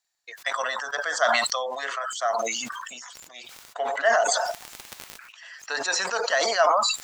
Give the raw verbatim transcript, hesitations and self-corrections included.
de corrientes de pensamiento muy, o sea, muy, muy, muy complejas. Entonces yo siento que ahí, digamos,